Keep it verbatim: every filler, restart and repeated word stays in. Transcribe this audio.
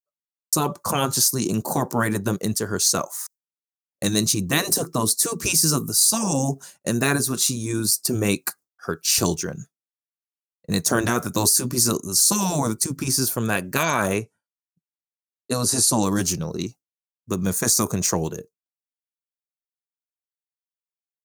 subconsciously incorporated them into herself. And then she then took those two pieces of the soul, and that is what she used to make her children. And it turned out that those two pieces of the soul were the two pieces from that guy. It was his soul originally, but Mephisto controlled it.